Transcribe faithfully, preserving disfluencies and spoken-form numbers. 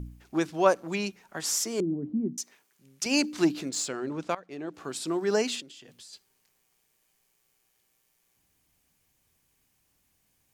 with what we are seeing, where he is deeply concerned with our interpersonal relationships.